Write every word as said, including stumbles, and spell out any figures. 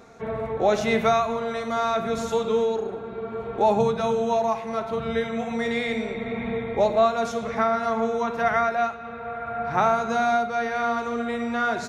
وشفاء لما في الصدور وهدى ورحمة للمؤمنين. وقال سبحانه وتعالى: هذا بيان للناس